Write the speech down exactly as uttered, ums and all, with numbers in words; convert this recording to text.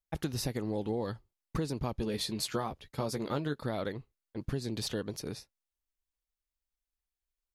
After the Second World War, prison populations dropped, causing undercrowding and prison disturbances.